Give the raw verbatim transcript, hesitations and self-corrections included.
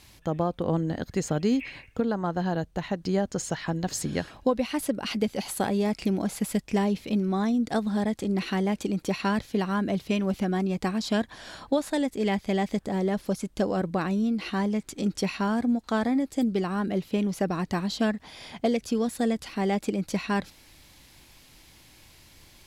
تباطؤ اقتصادي كلما ظهرت تحديات الصحة النفسية. وبحسب أحدث إحصائيات لمؤسسة لايف إن مايند أظهرت أن حالات الانتحار في العام ألفين وثمانية عشر وصلت إلى ثلاثة آلاف وستة وأربعين حالة انتحار مقارنة بالعام ألفين وسبعة عشر التي وصلت حالات الانتحار